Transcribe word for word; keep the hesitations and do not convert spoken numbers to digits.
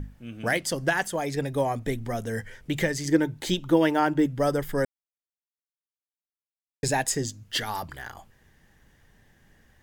mm-hmm. right? So that's why he's going to go on Big Brother, because he's going to keep going on Big Brother for because that's his job now.